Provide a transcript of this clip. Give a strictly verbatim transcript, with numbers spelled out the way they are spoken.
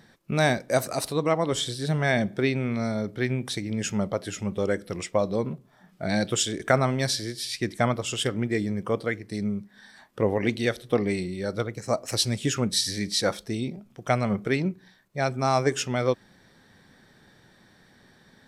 Ναι, αυτό το πράγμα το συζητήσαμε πριν, πριν ξεκινήσουμε, πατήσουμε το ρεκ τέλος πάντων. Ε, το, κάναμε μια συζήτηση σχετικά με τα social media γενικότερα και την προβολή και γι' αυτό το λέει η Άντζελα και θα, θα συνεχίσουμε τη συζήτηση αυτή που κάναμε πριν για να δείξουμε εδώ.